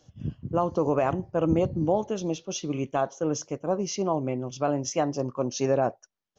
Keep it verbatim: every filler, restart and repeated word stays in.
L'autogovern permet moltes més possibilitats de les que tradicionalment els valencians hem considerat.